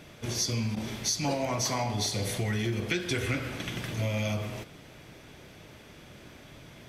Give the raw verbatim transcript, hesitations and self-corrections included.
Some small ensemble stuff for you, a bit different. Uh,